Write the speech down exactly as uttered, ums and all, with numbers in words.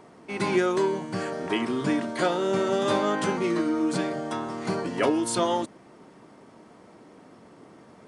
Radio, need a little country music, the old songs.